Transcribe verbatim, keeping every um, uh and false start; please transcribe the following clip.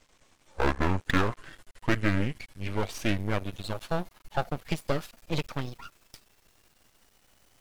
Pierre, Frédéric, divorcée, mère de deux enfants, rencontre Christophe, électron libre.